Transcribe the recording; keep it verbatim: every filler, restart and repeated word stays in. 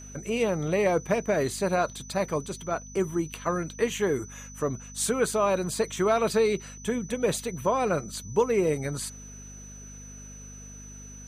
And Ian Leo Pepe set out to tackle just about every current issue, from suicide and sexuality to domestic violence, bullying and